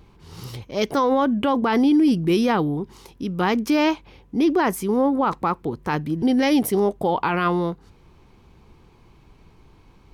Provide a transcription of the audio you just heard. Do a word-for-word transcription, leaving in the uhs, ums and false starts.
ẹ̀tọ́ wọn dọ́gba nínú ìgbéyàwó, ìbá jẹ́ nígbà tí wọ́n wà papọ̀ tàbí lẹ́yìn tí wọ́n kọ ara wọn.